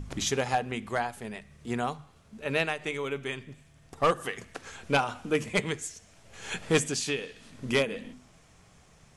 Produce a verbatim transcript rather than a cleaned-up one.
You should have had me graph in it, you know? And then I think it would have been perfect. Nah, the game is, is the shit. Get it.